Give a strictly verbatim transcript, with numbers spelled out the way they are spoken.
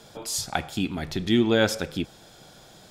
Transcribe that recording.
I keep my to-do list. I keep